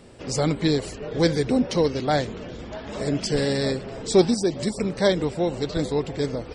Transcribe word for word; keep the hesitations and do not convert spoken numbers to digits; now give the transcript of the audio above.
ZANU P F when they don't toe the line. And uh, so this is a different kind of all veterans altogether.